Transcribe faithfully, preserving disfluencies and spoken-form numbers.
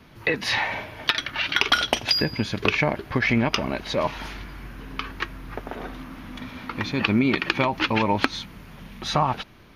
it's stiffness of the shot pushing up on itself. Like I said, to me it felt a little soft.